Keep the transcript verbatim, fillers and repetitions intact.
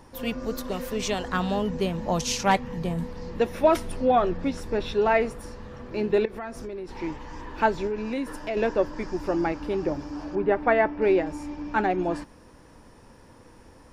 We put confusion among them or strike them. The first one, which specialized in deliverance ministry, has released a lot of people from my kingdom with their fire prayers, and I must